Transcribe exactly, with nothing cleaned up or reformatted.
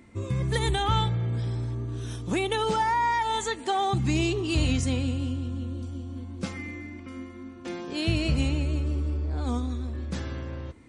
We knew it wasn't gonna be easy.